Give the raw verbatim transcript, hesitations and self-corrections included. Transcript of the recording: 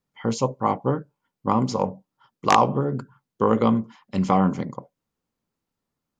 Hersel proper, Ramsau, Blauberg, Bergam and Wahrenwinkel.